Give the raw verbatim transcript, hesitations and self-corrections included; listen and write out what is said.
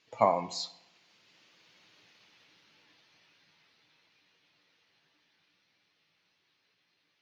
palms.